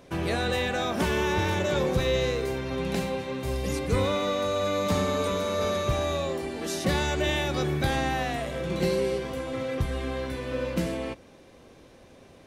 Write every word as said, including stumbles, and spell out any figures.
Your little hideaway is gold. We shall never find it.